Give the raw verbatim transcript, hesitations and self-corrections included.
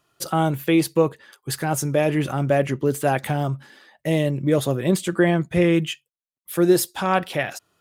on Facebook, Wisconsin Badgers on badger blitz dot com. And we also have an Instagram page for this podcast.